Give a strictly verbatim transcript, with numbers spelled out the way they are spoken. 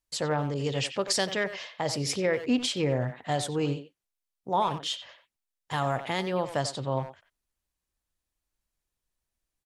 around the Yiddish Book Center, as he's here each year as we launch our annual festival